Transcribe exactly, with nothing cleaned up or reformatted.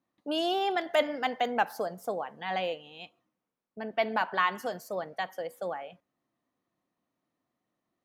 มีมันเป็นมันเป็นแบบสวนๆอะไรอย่างงี้มันเป็นแบบร้านสวนๆจัดสวยๆ